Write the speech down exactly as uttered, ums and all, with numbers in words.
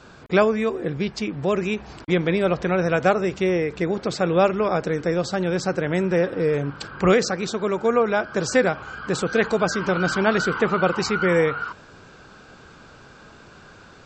Claudio El Vichy Borghi, bienvenido a los Tenores de la Tarde y qué, qué gusto saludarlo a treinta y dos años de esa tremenda eh, proeza que hizo Colo-Colo, la tercera de sus tres copas internacionales y usted fue partícipe de,